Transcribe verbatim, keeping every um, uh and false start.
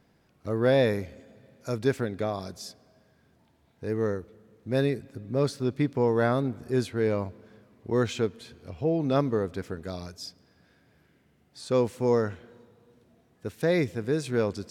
array of different gods. They were many, most of the people around Israel worshipped a whole number of different gods. So for the faith of Israel to